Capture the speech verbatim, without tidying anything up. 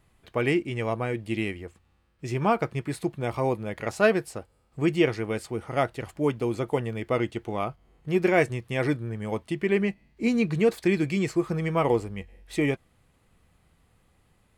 полей и не ломают деревьев. Зима, как неприступная холодная красавица, выдерживает свой характер вплоть до узаконенной поры тепла, не дразнит неожиданными оттепелями и не гнет в три дуги неслыханными морозами. Все идет